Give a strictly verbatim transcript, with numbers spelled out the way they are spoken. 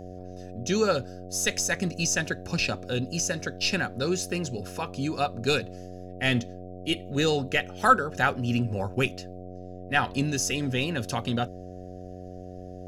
Do a six second eccentric push-up, an eccentric chin-up. Those things will fuck you up good. And it will get harder without needing more weight. Now, in the same vein of talking about